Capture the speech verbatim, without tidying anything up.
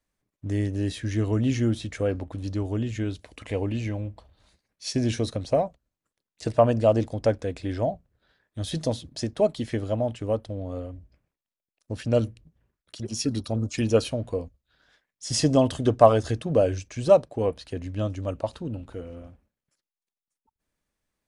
Des, des sujets religieux aussi, tu vois, il y a beaucoup de vidéos religieuses pour toutes les religions. Si c'est des choses comme ça, ça te permet de garder le contact avec les gens. Et ensuite, en- c'est toi qui fais vraiment, tu vois, ton, euh, au final, qui décide de ton utilisation, quoi. Si c'est dans le truc de paraître et tout, bah tu zappes, quoi, parce qu'il y a du bien, du mal partout. Donc, euh,